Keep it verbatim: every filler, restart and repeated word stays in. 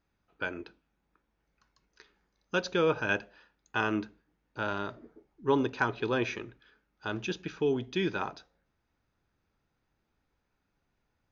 append. Let's go ahead and uh, run the calculation. And just before we do that,